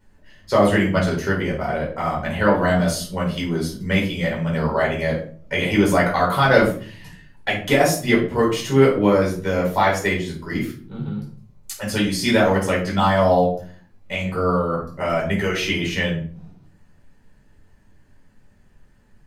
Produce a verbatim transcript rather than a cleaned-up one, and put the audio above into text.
So I was reading a bunch of the trivia about it, um, and Harold Ramis, when he was making it and when they were writing it, he was like, our kind of, I guess the approach to it was the five stages of grief. Mm-hmm. And so you see that where it's like denial, anger, uh, negotiation,